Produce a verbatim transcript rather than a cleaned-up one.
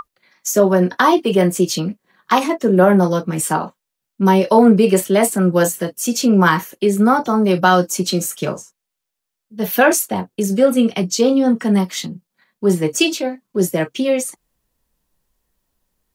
So when I began teaching, I had to learn a lot myself. My own biggest lesson was that teaching math is not only about teaching skills. The first step is building a genuine connection with the teacher, with their peers,